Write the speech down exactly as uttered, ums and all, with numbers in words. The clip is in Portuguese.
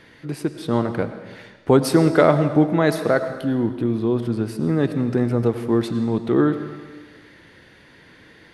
Decepciona, cara. Pode ser um carro um pouco mais fraco que, o, que os outros, assim, né? Que não tem tanta força de motor.